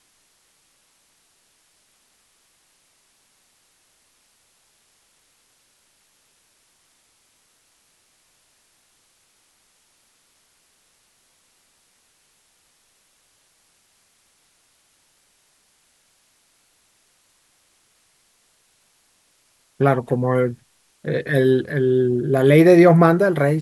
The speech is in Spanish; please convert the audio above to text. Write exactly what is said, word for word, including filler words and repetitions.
Claro, como el, el- el- la ley de Dios manda, el rey